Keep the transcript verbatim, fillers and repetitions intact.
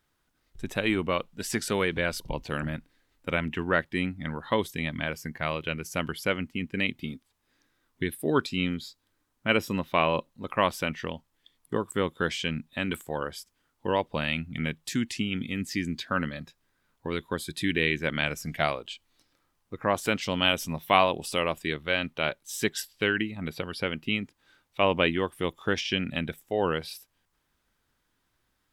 to tell you about the six oh A basketball tournament that I'm directing and we're hosting at Madison College on December seventeenth and eighteenth. We have four teams, Madison La Follette, La Crosse Central, Yorkville Christian, and DeForest, who are all playing in a two-team in-season tournament over the course of two days at Madison College. La Crosse Central and Madison La Follette will start off the event at six thirty on December seventeenth, followed by Yorkville Christian and DeForest